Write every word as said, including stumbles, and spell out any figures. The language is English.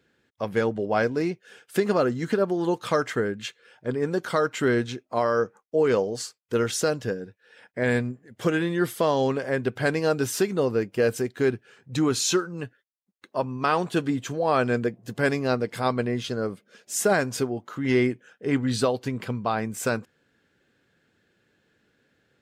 available widely. Think about it. You could have a little cartridge, and in the cartridge are oils that are scented, and put it in your phone. And depending on the signal that it gets, it could do a certain amount of each one. And the, depending on the combination of scents, it will create a resulting combined scent.